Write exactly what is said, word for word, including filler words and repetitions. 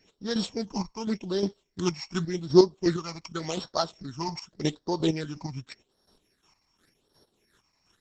E ele se comportou muito bem no distribuindo o jogo, foi o jogador que deu mais passes no jogo, se conectou bem ali com o time.